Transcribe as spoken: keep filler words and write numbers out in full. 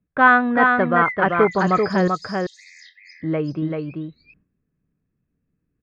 ꯀꯥꯡ ꯅꯠꯇꯕ ꯑꯇꯣꯞꯄ ꯃꯈꯜ ꯂꯩꯔꯤ ꯂꯩꯔꯤ